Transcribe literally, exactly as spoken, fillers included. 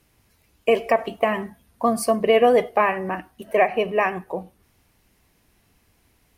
El capitán, con sombrero de palma y traje blanco.